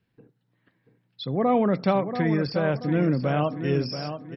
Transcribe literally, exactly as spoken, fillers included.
So what I want to talk to you this afternoon about is